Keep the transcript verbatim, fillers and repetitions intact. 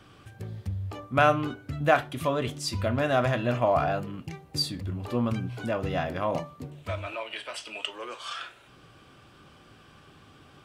Men det er ikke favorittsykkelen min, jeg vil heller ha en supermotor, men det er jo det jeg vil ha da. Hvem er Norges beste motorblogger?